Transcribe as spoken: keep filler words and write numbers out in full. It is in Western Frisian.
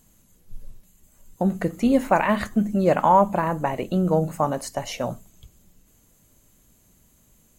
Om kertier foar achten hie er ôfpraat by de yngong fan it stasjon.